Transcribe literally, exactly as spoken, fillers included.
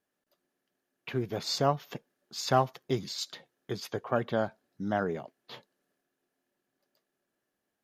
To the south-southeast is the crater Mariotte.